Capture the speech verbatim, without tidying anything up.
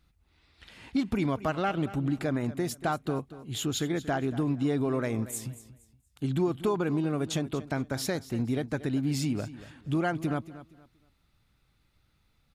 Il primo a parlarne pubblicamente è stato il suo segretario Don Diego Lorenzi. Il due ottobre millenovecentottantasette, in diretta televisiva, durante una